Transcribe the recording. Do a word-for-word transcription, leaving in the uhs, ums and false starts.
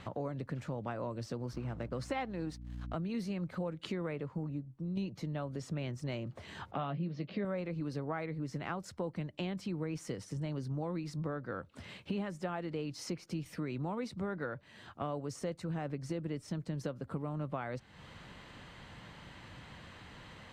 or under control by August. So we'll see how that goes. Sad news, a museum curator who you need to know this man's name. Uh, he was a curator. He was a writer. He was an outspoken anti-racist. His name was Maurice Berger. He has died at age sixty-three. Maurice Berger uh, was said to have exhibited symptoms of the coronavirus.